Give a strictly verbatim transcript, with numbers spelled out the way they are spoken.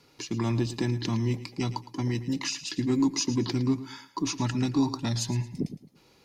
przeglądać ten tomik jako pamiętnik szczęśliwego przebytego koszmarnego okresu.